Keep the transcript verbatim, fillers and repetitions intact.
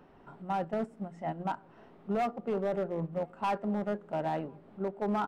Madhav સ્મશાનમાં block paver રોડનું ખાતમુહૂર્ત કરાયું। લોકોમાં